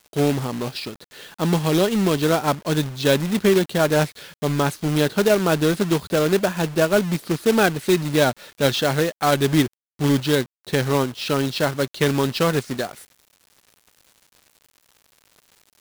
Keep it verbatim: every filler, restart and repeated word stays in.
قوم همراه شد. اما حالا این ماجرا ابعاد جدیدی پیدا کرده است و مسمومیت‌ها در مدارس دخترانه به حداقل بیست و سه مدرسه دیگر در شهرهای اردبیل، بروجرد، تهران، شاهینشهر و کرمانشاه رسیده است.